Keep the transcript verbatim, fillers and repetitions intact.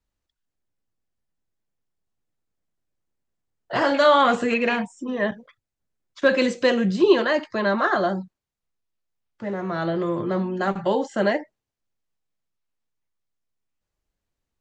Ah, nossa, que gracinha. Tipo aqueles peludinhos, né? Que põe na mala? Põe na mala, no, na, na bolsa, né?